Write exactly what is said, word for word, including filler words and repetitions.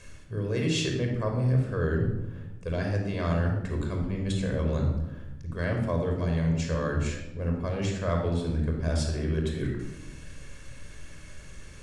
The related shipment probably have heard that I had the honor to accompany Mister Evelyn, the grandfather of my young charge, when upon his travels in the capacity of a tutor.